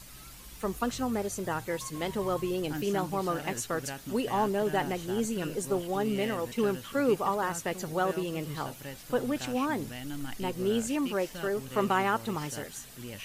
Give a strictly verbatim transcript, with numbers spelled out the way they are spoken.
From functional medicine doctors to mental well-being and female hormone experts, we all know that magnesium is the one mineral to improve all aspects of well-being and health. But which one? Magnesium Breakthrough from Bioptimizers.